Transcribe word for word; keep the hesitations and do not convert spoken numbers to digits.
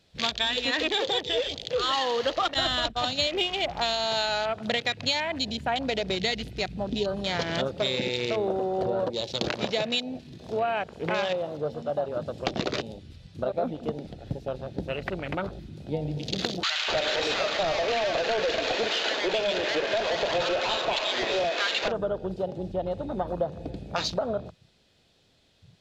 Makanya. Au, nah, pokoknya ini uh, bracketnya didesain beda-beda di setiap mobilnya. Oke. Okay. Itu luar biasa banget. Dijamin kuat. Ini ah. yang gue suka dari Auto Project ini. Mereka bikin aksesoris-aksesoris itu memang yang dibikin tuh bukan karena helikopter, tapi yang mereka udah bikin, udah memikirkan untuk mobil apa gitu. Ada-ada kuncian-kunciannya itu memang udah pas banget.